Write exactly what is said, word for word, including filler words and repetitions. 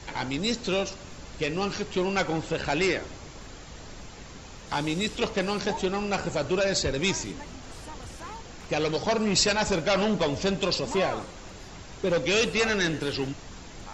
a ministros que no han gestionado una concejalía, a ministros que no han gestionado una jefatura de servicio, que a lo mejor ni se han acercado nunca a un centro social, pero que hoy tienen entre sus